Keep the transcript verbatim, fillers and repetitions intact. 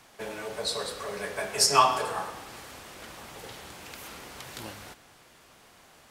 an open source project that is not the kernel.